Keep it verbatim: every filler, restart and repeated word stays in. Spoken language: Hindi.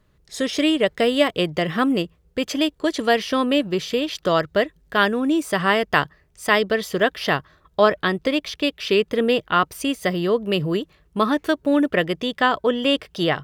सुश्री रकइया ऐद्दरहम ने पिछले कुछ वर्षों में विशेष तौर पर कानूनी सहायता, साइबर सुरक्षा और अंतरिक्ष के क्षेत्र में आपसी सहयोग में हुई महत्वपूर्ण प्रगति का उल्लेख किया।